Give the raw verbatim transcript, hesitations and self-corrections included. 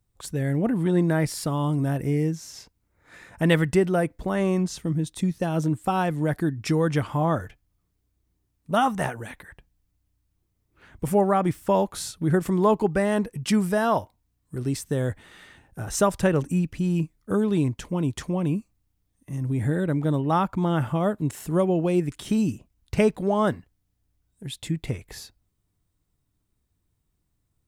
there, and what a really nice song that is. I Never Did Like Planes from his two thousand five record Georgia Hard. Love that record. Before Robbie Fulks, we heard from local band Juvel, released their uh, self-titled E P early in twenty twenty, and we heard I'm Gonna Lock My Heart and Throw Away the Key. Take one. There's two takes.